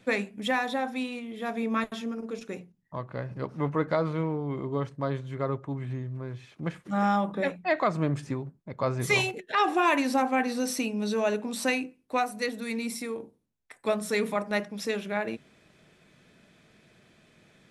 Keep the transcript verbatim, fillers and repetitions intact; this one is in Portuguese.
joguei. Já, já vi, já vi imagens, mas nunca joguei. Ok. Eu, eu, por acaso eu, eu gosto mais de jogar o P U B G, mas, mas Ah, ok. é, é quase o mesmo estilo, é quase igual. Sim, há vários, há vários assim, mas eu olha, comecei quase desde o início, que quando saiu o Fortnite comecei a jogar e